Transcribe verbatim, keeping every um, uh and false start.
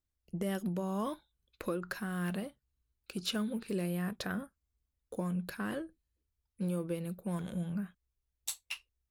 Dek boo pol kare kicamo ki layata, kwon kal nyo bene kwon unga.